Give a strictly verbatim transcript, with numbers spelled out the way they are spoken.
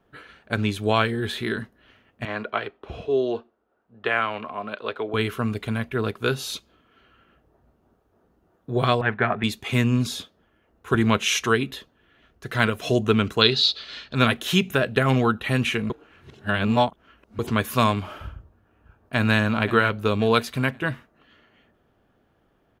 and these wires here, and I pull down on it, like away from the connector like this, while I've got these pins pretty much straight to kind of hold them in place. And then I keep that downward tension and lock with my thumb, and then I grab the Molex connector